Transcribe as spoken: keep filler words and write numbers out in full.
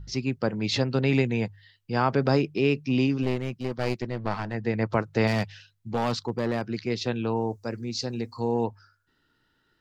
किसी की परमिशन तो नहीं लेनी है। यहाँ पे भाई एक लीव लेने के लिए भाई इतने बहाने देने पड़ते हैं। बॉस को पहले एप्लीकेशन लो, परमिशन लिखो।